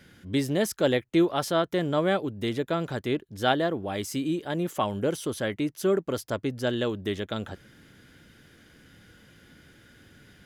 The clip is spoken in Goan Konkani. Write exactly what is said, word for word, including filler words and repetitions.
बिझनेस कलॅक्टिव्ह आसा ते नव्या उद्देजकांखातीर, जाल्यार वाय.सी.ई. आनी फावंडर्स सोसायटी चड प्रस्थापीत जाल्ल्या उद्देजकांखातीर.